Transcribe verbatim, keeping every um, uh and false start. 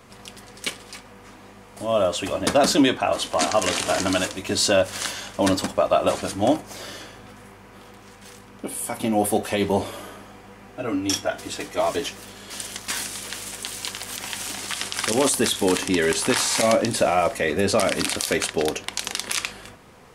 What else we got in here? That's going to be a power supply. I'll have a look at that in a minute because uh, I want to talk about that a little bit more. A fucking awful cable. I don't need that piece of garbage. So what's this board here? Is this our inter? Ah, okay, there's our interface board.